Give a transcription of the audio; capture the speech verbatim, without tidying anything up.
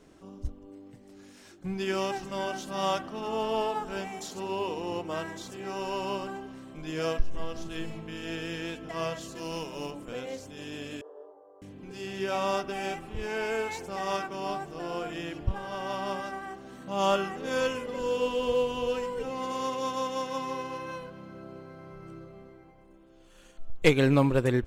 Dios nos acoge en su mansión, Dios nos invita a su festín. Día de fiesta, gozo y paz, aleluya. En el nombre del